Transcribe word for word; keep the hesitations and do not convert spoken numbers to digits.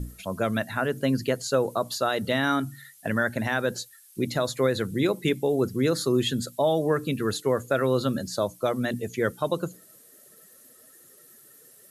government. How did things get so upside down? At American Habits, we tell stories of real people with real solutions, all working to restore federalism and self-government. If you're a public